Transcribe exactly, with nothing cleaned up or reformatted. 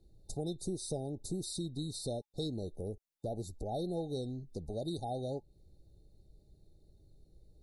twenty-two song, two C D set, Haymaker. That was Brian Olin, The Bloody Hollow.